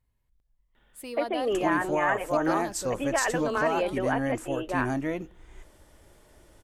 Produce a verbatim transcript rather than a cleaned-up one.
twenty-four hour format, so if it's two o'clock, you enter in fourteen hundred.